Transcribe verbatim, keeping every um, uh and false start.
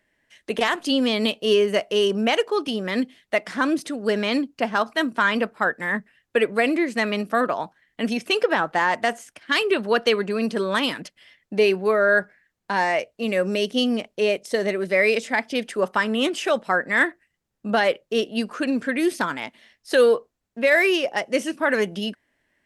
The gap demon is a medical demon that comes to women to help them find a partner, but it renders them infertile. And if you think about that, that's kind of what they were doing to the land. They were, uh, you know, making it so that it was very attractive to a financial partner, but it you couldn't produce on it. So very, uh, this is part of a de